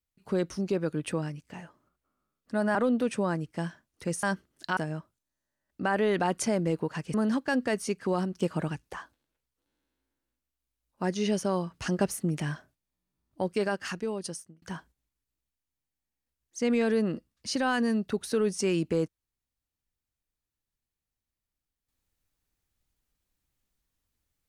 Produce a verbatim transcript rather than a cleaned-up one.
그의 분개벽을 좋아하니까요. 그러나 아론도 좋아하니까 됐어. 알았어요. 말을 마차에 메고 가겠으면 헛간까지 그와 함께 걸어갔다. 와주셔서 반갑습니다. 어깨가 가벼워졌습니다. 세뮤얼은 싫어하는 독소로지의 입에